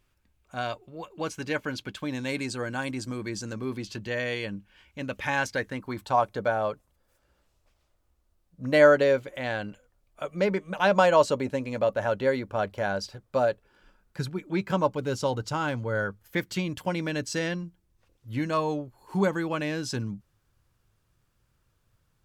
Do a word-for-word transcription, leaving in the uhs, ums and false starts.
uh, wh- what's the difference between an eighties or a nineties movies and the movies today. And in the past, I think we've talked about narrative, and uh, maybe I might also be thinking about the How Dare You podcast, but because we, we come up with this all the time where fifteen, twenty minutes in, you know who everyone is and